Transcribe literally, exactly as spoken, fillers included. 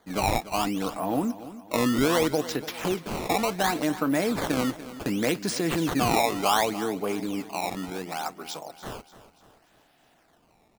on your own, and you're able to take some of that information to make decisions now while you're waiting on your lab results.